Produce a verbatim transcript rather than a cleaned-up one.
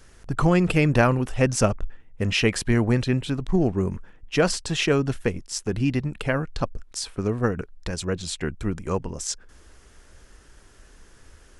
The coin came down with heads up, and Shakespeare went into the pool room just to show the fates that he didn't care a tuppence for the verdict as registered through the obolus.